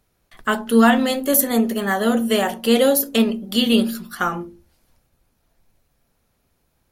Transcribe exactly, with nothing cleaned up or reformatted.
Actualmente es el entrenador de arqueros en Gillingham.